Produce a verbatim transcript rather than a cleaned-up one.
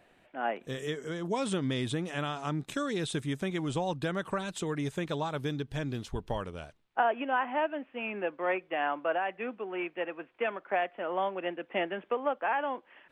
Right. It, it was amazing, and I, I'm curious if you think it was all Democrats, or do you think a lot of independents were part of that? Uh, you know, I haven't seen the breakdown, but I do believe that it was Democrats along with independents. But look, I don't